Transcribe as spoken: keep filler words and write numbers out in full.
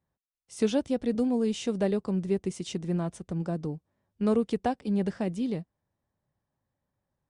Сюжет я придумала еще в далеком две тысячи двенадцатом году, но руки так и не доходили.